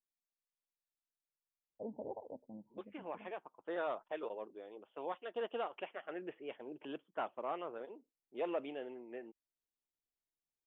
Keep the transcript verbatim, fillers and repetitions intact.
انت ايه رايك يعني في حاجه بصي، زي هو كده؟ حاجه ثقافيه حلوه برضو يعني، بس هو احنا كده كده اصل احنا هنلبس ايه؟ هنلبس اللبس بتاع الفراعنه زمان. يلا بينا ن- ن-